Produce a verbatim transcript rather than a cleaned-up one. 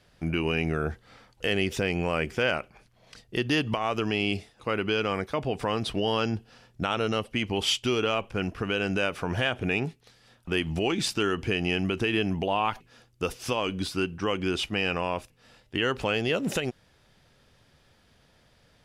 doing or anything like that. It did bother me quite a bit on a couple of fronts. One, not enough people stood up and prevented that from happening. They voiced their opinion, but they didn't block the thugs that drug this man off the airplane. The other thing,